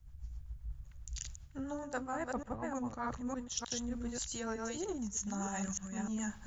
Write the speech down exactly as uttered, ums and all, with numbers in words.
ну давай попробуем как нибудь что нибудь сделать я не знаю я